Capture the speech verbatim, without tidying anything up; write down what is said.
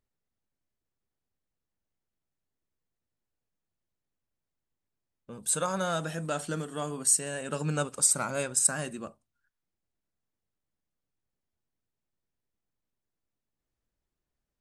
بصراحة أنا بحب أفلام الرعب، بس هي رغم إنها بتأثر عليا بس عادي بقى.